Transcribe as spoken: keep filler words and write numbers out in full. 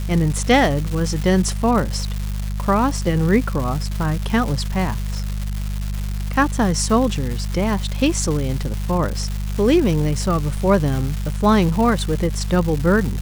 and instead was a dense forest, crossed and recrossed by countless paths. Katsai's soldiers dashed hastily into the forest, believing they saw before them the flying horse with its double burden.